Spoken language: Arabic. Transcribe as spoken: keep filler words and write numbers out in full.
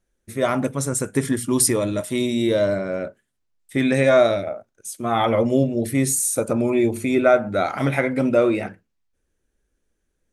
في عندك مثلا ستف لي فلوسي، ولا في آه، في اللي هي اسمها على العموم، وفي ستاموري، وفي لا ده عامل حاجات جامده قوي يعني.